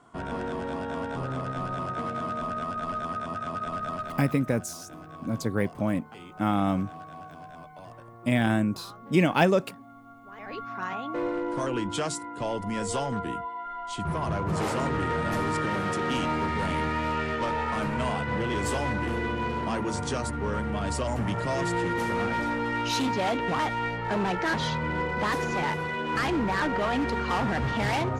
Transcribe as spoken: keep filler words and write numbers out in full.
I think that's that's a great point. Um, and you know, I look. Why are you crying? Carly just called me a zombie. She thought I was a zombie and I was going to eat her brain. But I'm not really a zombie. I was just wearing my zombie costume tonight. She did? What? Oh my gosh. That's sad. I'm now going to call her parents.